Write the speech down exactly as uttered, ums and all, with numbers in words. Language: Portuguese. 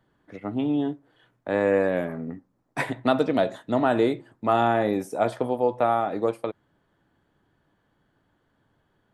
cachorrinha. É, nada demais. Não malhei, mas acho que eu vou voltar, igual eu te falei.